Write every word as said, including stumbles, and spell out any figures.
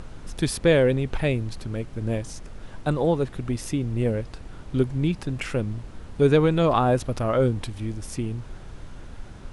to spare any pains to make the nest, and all that could be seen near it looked neat and trim, though there were no eyes but our own to view the scene.